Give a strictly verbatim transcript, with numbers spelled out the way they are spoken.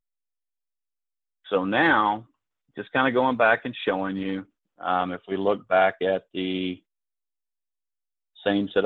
So now, just kind of going back and showing you, um, if we look back at the same set